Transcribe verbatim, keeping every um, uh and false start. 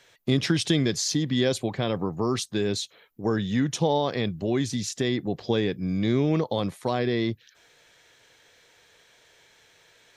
Interesting that C B S will kind of reverse this, where Utah and Boise State will play at noon on Friday.